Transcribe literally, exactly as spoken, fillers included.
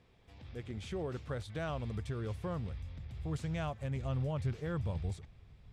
making sure to press down on the material firmly, forcing out any unwanted air bubbles